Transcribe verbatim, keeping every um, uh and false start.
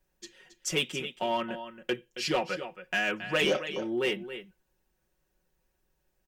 taking on a jobber, uh, Ray, Ray Lynn.